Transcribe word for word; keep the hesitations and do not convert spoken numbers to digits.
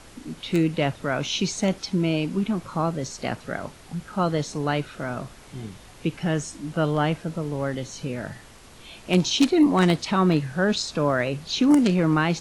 to death row, she said to me, we don't call this death row. We call this life row mm. because the life of the Lord is here. And she didn't want to tell me her story. She wanted to hear my